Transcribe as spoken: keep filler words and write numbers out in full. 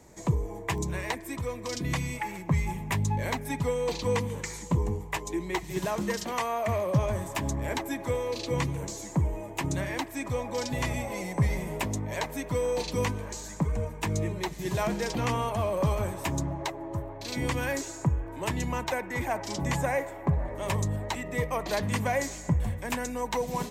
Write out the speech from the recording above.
Empty gongoni, empty coco. They make the loudest noise. Empty coco. Now empty gongoni, empty coco. They make the loudest noise. Do you mind? Money matter, they had to decide. Uh, it they ought to divide. And I no go one